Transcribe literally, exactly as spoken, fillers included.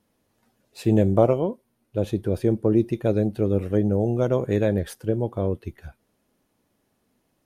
Sin embargo, la situación política dentro del reino húngaro era en extremo caótica.